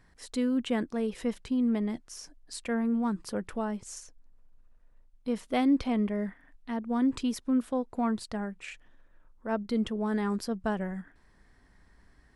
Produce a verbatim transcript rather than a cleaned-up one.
Stew gently fifteen minutes, stirring once or twice. If then tender, add one teaspoonful cornstarch rubbed into one ounce of butter.